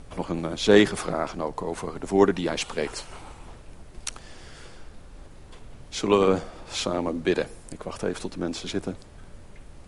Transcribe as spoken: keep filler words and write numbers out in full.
nog een uh, zegen vragen ook over de woorden die hij spreekt. Zullen we samen bidden? Ik wacht even tot de mensen zitten.